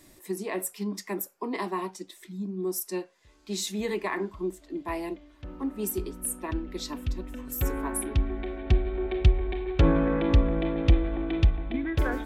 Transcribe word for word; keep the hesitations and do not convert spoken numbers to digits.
für sie als Kind ganz unerwartet fliehen musste, die schwierige Ankunft in Bayern und wie sie es dann geschafft hat, Fuß zu fassen.